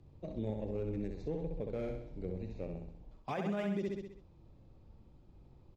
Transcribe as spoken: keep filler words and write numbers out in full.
Но о временных сроках пока говорить рано. Айдна им бит.